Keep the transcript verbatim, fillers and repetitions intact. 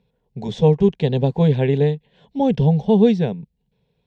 গোচৰটোত কেনেবাকৈ হাৰিলে মই ধ্বংস হৈ যাম।